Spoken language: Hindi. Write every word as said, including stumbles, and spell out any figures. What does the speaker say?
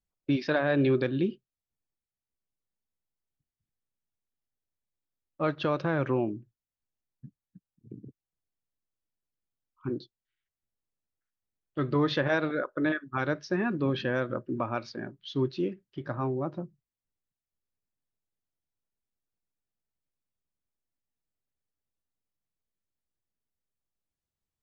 तीसरा है न्यू दिल्ली। और चौथा है रोम। हाँ जी। तो दो शहर अपने भारत से हैं, दो शहर अपने बाहर से हैं। अब सोचिए कि कहाँ हुआ था।